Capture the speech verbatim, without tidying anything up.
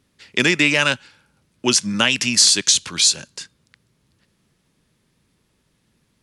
In Indiana was ninety-six percent.